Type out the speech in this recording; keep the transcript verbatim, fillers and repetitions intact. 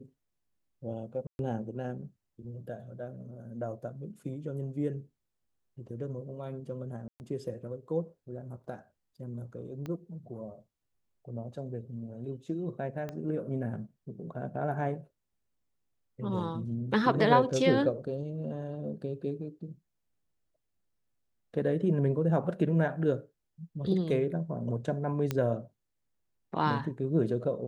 Và các ngân hàng Việt Nam thì hiện tại họ đang đào tạo miễn phí cho nhân viên. Thì tôi được một ông anh trong ngân hàng chia sẻ cho cái code tôi đang học tại xem là cái ứng dụng của của nó trong việc lưu trữ và khai thác dữ liệu như nào, thì cũng khá khá là hay. Để, ờ, mà học từ lâu chưa? Cái, cái cái cái cái cái đấy thì mình có thể học bất kỳ lúc nào cũng được. Nó thiết ừ. kế là khoảng một trăm năm mươi giờ. Wow. Đấy thì cứ gửi cho cậu